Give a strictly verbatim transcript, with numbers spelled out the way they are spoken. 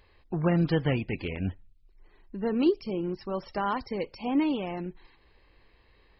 When do they begin? The meetings will start at ten a m